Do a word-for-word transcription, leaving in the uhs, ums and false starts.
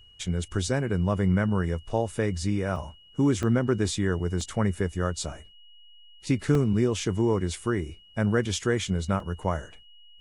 is presented in loving memory of Paul Feig Z L, who is remembered this year with his twenty-fifth yahrzeit. Tikkun Leil Shavuot is free, and registration is not required.